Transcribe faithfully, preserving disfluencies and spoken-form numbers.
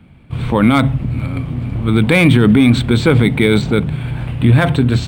for not, uh, the danger of being specific is that you have to decide